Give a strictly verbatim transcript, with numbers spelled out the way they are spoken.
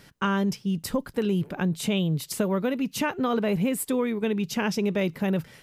and he took the leap and changed. So we're going to be chatting all about his story. We're going to be chatting about kind of